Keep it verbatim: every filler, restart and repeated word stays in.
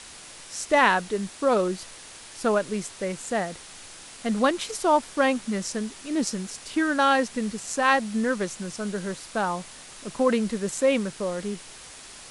stabbed and froze, so at least they said. And when she saw frankness and innocence tyrannized into sad nervousness under her spell, according to the same authority,